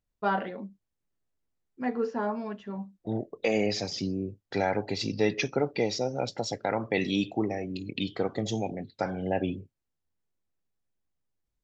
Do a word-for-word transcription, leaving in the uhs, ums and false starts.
Barrio. Me gustaba mucho. Uh, esa sí, claro que sí. De hecho, creo que esas hasta sacaron película y, y creo que en su momento también la vi.